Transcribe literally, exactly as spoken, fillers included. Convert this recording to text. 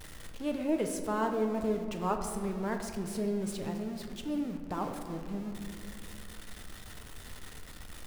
He had heard his father and mother drop some remarks concerning Mister Evans, which made him doubtful of him.